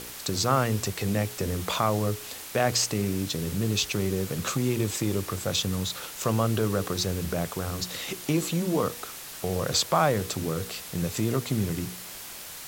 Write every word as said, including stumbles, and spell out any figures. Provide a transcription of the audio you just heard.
It's designed to connect and empower backstage and administrative and creative theater professionals from underrepresented backgrounds. If you work or aspire to work in the theater community,